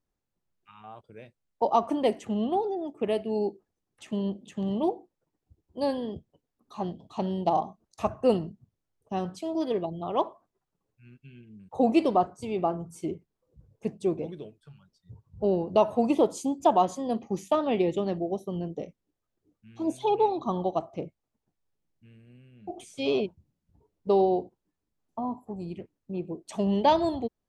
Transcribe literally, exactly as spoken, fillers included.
아, 그래? 어, 아, 근데 종로는 그래도 종, 종로는 간, 간다. 가끔. 그냥 친구들 만나러? 음, 음. 거기도 맛집이 많지. 그쪽에. 거기도 엄청 많지. 어, 나 거기서 진짜 맛있는 보쌈을 예전에 먹었었는데. 한 세 번 음, 간 것 같아. 음, 혹시 좋다. 너, 아, 거기 이름이 뭐, 정다문